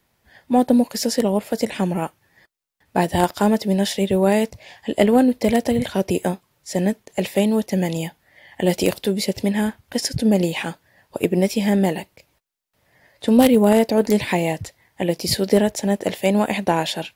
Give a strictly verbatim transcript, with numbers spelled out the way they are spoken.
معظم قصص الغرفة الحمراء. بعدها قامت بنشر رواية الألوان الثلاثة للخطيئة سنة ألفين وثمانية التي اقتبست منها قصة مليحة وابنتها ملك، ثم رواية عد للحياة التي صدرت سنة ألفين وإحدى عشر